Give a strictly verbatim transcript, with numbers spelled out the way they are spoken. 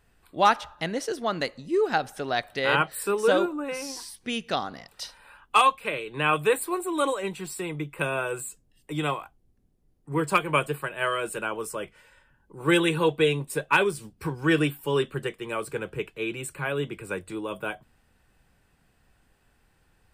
Watch, and this is one that you have selected. Absolutely. So speak on it. Okay, now this one's a little interesting because, you know, we're talking about different eras, and I was like really hoping to, I was really fully predicting I was going to pick eighties Kylie because I do love that.